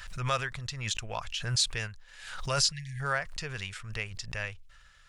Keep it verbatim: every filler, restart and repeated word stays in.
The mother continues to watch and spin, lessening her activity from day to day.